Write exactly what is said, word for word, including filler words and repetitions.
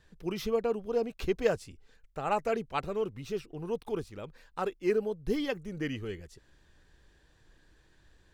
পরিষেবাটার উপরে আমি ক্ষেপে আছি। তাড়াতাড়ি পাঠানোর বিশেষ অনুরোধ করেছিলাম, আর এর মধ্যেই একদিন দেরি হয়ে গেছে!